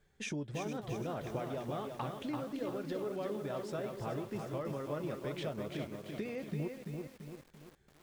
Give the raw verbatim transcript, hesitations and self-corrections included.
શોધવાના થોડા અઠવાડિયામાં આટલી બધી અવરજવર વાળું વ્યાવસાયિક ભાડુતી સ્થળ મળવાની અપેક્ષા નહોતી. તે એક